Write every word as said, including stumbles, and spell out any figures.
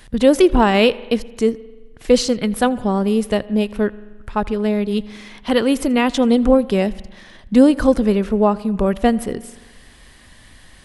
But Josie Pye, if deficient in some qualities that make for popularity, had at least a natural and inborn gift, duly cultivated for walking board fences.